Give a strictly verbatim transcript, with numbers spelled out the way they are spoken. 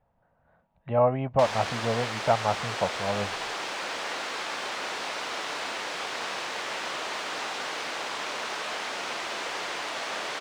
Leroy bought Nasi Goreng Ikan Masin for Florence.